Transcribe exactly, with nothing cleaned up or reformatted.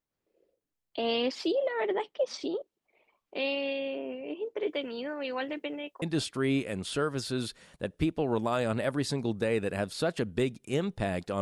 Eh, sí, la verdad es que sí. Eh, es entretenido, igual depende de... Industry and services that people rely on every single day that have such a big impact on